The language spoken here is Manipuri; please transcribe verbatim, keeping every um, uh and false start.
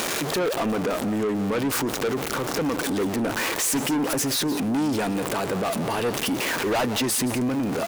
ꯏꯇꯔ ꯑꯃꯗ ꯃꯤꯑꯣꯏ ꯃꯔꯤꯐꯨ ꯇꯔꯨꯛ ꯈꯛꯇꯃꯛ ꯂꯩꯗꯨꯅ ꯁꯤꯛꯀꯤꯝ ꯑꯁꯤꯁꯨ ꯃꯤ ꯌꯥꯝꯅ ꯇꯥꯗꯕ ꯚꯥꯔꯠꯀꯤ ꯔꯥꯖ꯭ꯌꯁꯤꯡꯒꯤ ꯃꯅꯨꯡꯗ